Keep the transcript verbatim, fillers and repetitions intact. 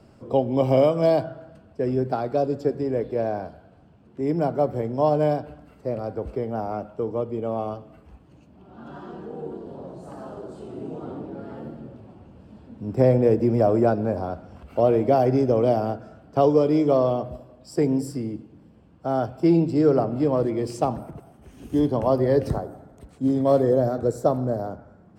共享咧就要大家都出啲力嘅，點能夠平安咧？聽下讀經啦，到嗰邊啊嘛。唔聽你點有恩咧嚇？我哋而家喺呢度咧嚇，透過呢個聖事啊，天主要臨於我哋嘅心，要同我哋一齊，願我哋咧個心咧嚇